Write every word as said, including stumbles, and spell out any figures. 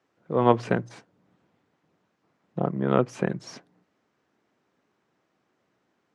Ou novecentos? Não, mil e novecentos.